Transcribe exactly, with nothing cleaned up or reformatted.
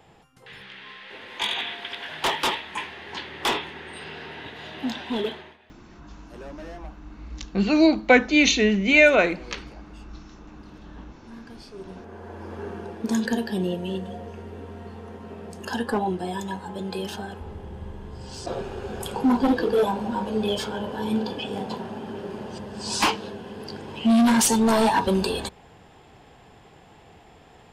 Звук потише сделай. Dan kar ka neme ni, kar ka mun bayanin abin da ya faru, kuma kar ka gaya mun abin da ya faru bayan tafiya ta. Ni na san na yi abin da ya